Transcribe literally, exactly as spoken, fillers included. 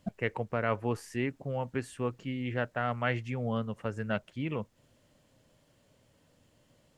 quer comparar você com uma pessoa que já está há mais de um ano fazendo aquilo,